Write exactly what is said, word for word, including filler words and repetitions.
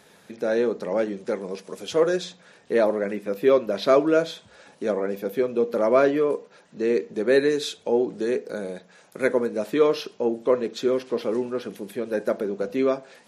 É o traballo interno dos profesores, é a organización das aulas e a organización do traballo de deberes ou de eh, recomendacións ou conexións cos alumnos en función da etapa educativa